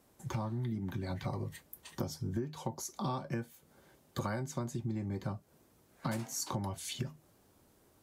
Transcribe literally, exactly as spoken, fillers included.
Tagen lieben gelernt habe. Das Wildrox A F dreiundzwanzig Millimeter eins Komma vier.